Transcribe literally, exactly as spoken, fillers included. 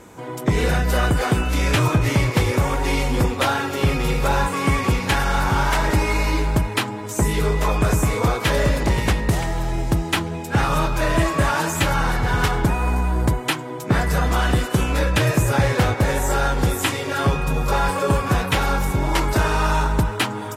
Ninataka kirudi, nirudi nyumbani, nibadili na hali. Sio kwamba siwapendi, nawapenda sana. Natamani tunge pesa, ila pesa mimi sina, huku bado natafuta.